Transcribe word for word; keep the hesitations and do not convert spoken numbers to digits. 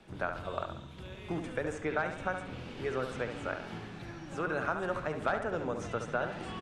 Da, aber gut, wenn es gereicht hat, mir soll es recht sein. So, dann haben wir noch einen weiteren Monsterstand.